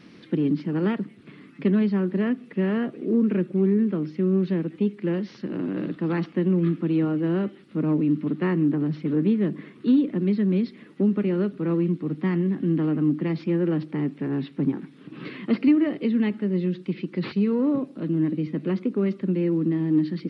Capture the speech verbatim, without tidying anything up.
Experiència de l'art, que no és altre que un recull dels seus articles eh, que abasten un període prou important de la seva vida i, a més a més, un període prou important de la democràcia de l'estat espanyol. Escriure és un acte de justificació en un artista plàstic o és també una necessitat?